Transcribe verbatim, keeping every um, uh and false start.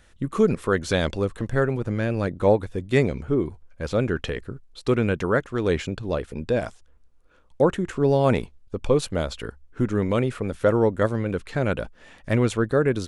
You couldn't, for example, have compared him with a man like Golgotha Gingham who, as Undertaker, stood in a direct relation to life and death. Or to Trelawney, the postmaster, who drew money from the federal government of Canada and was regarded as